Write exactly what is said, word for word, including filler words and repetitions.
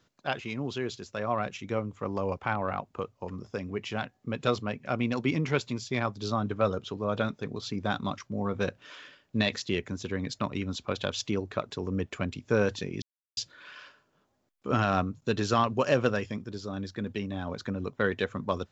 actually, in all seriousness, they are actually going for a lower power output on the thing, which does make, I mean, it'll be interesting to see how the design develops, although I don't think we'll see that much more of it next year, considering it's not even supposed to have steel cut till the mid twenty thirties. Um, the design, whatever they think the design is going to be now, it's going to look very different by the